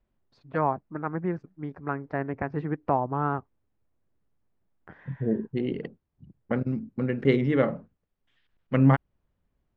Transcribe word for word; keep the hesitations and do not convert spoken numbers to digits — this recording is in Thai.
สุดยอดมันทำให้พี่มีกำลังใจในการใช้ชีวิตต่อมากโอ้โหพี่มันมันเป็นเพลงที่แบบมัน